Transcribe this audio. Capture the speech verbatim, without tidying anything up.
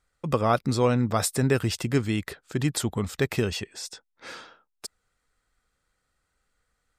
beraten sollen, was denn der richtige Weg für die Zukunft der Kirche ist.